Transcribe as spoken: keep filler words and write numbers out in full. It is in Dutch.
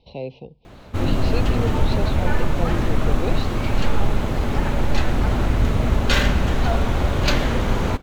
geven. Dus je zit in het proces van ik ben niet bewust.